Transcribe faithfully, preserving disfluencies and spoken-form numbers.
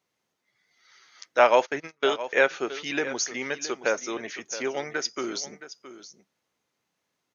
Daraufhin wird er für viele Muslime zur Personifizierung des Bösen.